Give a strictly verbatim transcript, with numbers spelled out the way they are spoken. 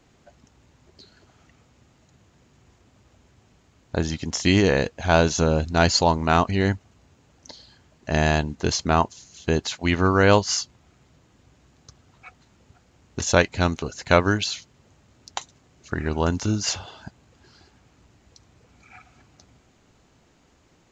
As you can see, it has a nice long mount here, and this mount fits Weaver rails. The sight comes with covers for your lenses.